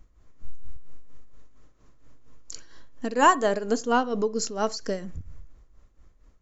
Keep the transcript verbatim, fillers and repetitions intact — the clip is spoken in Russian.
рада радослава богуславская